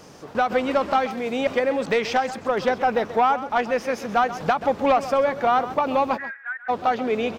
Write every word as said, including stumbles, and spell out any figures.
Da Avenida Otávio Mirim, queremos deixar esse projeto adequado às necessidades da população, é claro, com a nova Otávio Mirim.